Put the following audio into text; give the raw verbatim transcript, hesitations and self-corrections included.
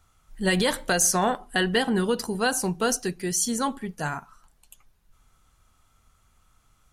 La guerre passant, Albert ne retrouva son poste que six ans plus tard.